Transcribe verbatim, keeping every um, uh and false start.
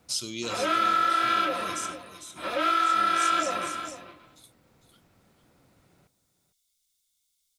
subida de todo.